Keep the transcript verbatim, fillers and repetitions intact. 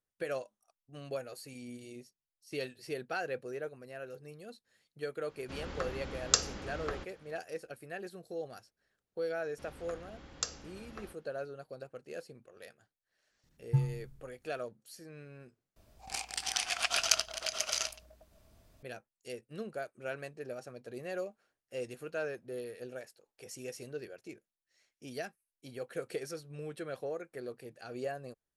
Pero mm, bueno, si, si el, si el padre pudiera acompañar a los niños, yo creo que bien podría quedarles en claro de que, mira, es, al final es un juego más. Juega de esta forma y disfrutarás de unas cuantas partidas sin problema. Eh, porque claro, sin- mira, eh, nunca realmente le vas a meter dinero, eh, disfruta del de, el resto, que sigue siendo divertido. Y ya, y yo creo que eso es mucho mejor que lo que habían